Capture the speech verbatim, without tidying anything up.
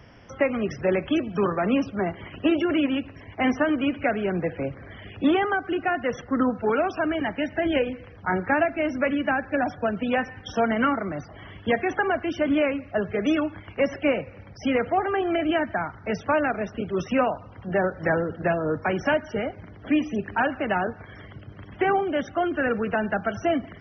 tècnics de l'equip d'urbanisme i jurídic ens han dit que havíem de fer. I hem aplicat escrupolosament aquesta llei, encara que és veritat que les quanties són enormes. I aquesta mateixa llei el que diu és que si de forma immediata es fa la restitució del, del, del paisatge físic alterat, té un descompte del vuitanta per cent.